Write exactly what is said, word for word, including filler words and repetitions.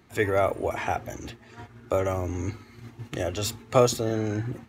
figure out what happened. But um yeah, just posting